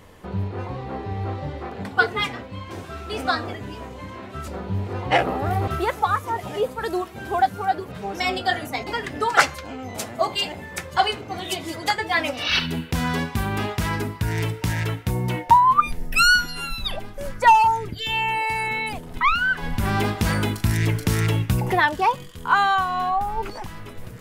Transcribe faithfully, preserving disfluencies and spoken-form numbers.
पकड़ा है ना, प्लीज बांध के रखिए। यार पास आ, प्लीज थोड़ा दूर, थोड़ा थोड़ा दूर। मैं निकल रही हूँ साइड, निकल दो मिनट। ओके अभी पकड़ के रखिए, उधर तक जाने में। नाम क्या है?